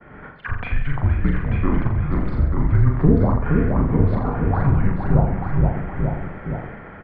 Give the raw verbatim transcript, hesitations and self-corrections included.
Strategically moving those moving forward.